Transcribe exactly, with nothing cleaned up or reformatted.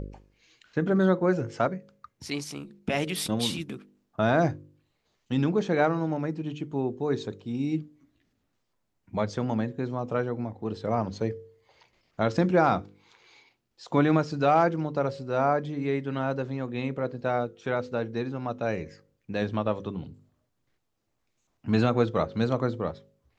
Sempre a mesma coisa, sabe? Sim, sim. Perde o Não, sentido. é. E nunca chegaram no momento de tipo, pô, isso aqui pode ser um momento que eles vão atrás de alguma cura, sei lá, não sei. Era sempre, ah, escolher uma cidade, montar a cidade, e aí do nada vinha alguém pra tentar tirar a cidade deles ou matar eles. Daí eles matavam todo mundo. Mesma coisa próxima, mesma coisa próxima.